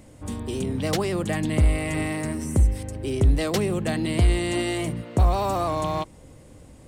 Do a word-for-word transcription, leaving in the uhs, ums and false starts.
In the wilderness, in the wilderness, oh.